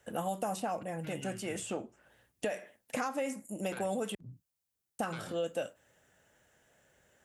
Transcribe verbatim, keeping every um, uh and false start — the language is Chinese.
然后到下午两点就结束。对，咖啡美国人会觉得上喝的。